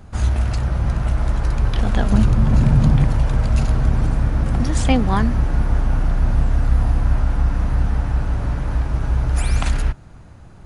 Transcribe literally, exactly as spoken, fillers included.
Felt that way. Does it say one?